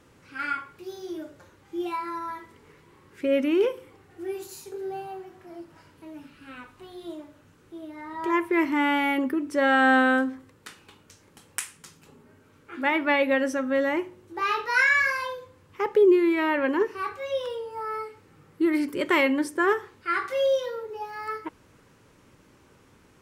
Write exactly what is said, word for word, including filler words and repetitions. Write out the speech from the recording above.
Happy Year. Fairy? Wish Merry Christmas and Happy Year. Clap your hand. Good job. Bye bye. Got us Bye bye. Happy New Year. Bana? Happy New Year. You Happy New Year.